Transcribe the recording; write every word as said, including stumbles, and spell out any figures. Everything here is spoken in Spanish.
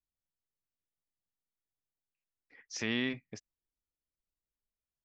Sí, es-